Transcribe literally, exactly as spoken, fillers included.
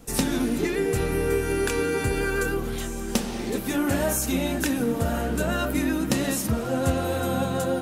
To you, if you're asking, do I love you this much?